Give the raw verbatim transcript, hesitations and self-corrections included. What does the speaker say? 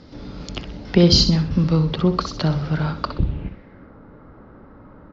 песня был друг стал враг.